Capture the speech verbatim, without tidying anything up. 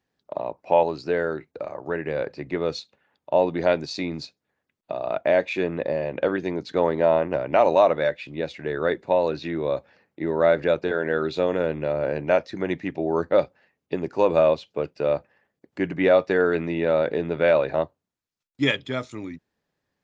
Uh, Paul is there, uh, ready to to give us all the behind the scenes uh, action and everything that's going on. Uh, not a lot of action yesterday, right, Paul? As you uh, you arrived out there in Arizona, and uh, and not too many people were uh, in the clubhouse, but uh, good to be out there in the uh, in the valley, huh? Yeah, definitely.